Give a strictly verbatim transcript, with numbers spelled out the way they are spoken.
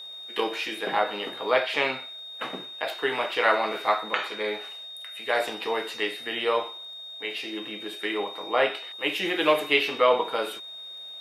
dope shoes to have in your collection. That's pretty much it I wanted to talk about today. If you guys enjoyed today's video, make sure you leave this video with a like. Make sure you hit the notification bell because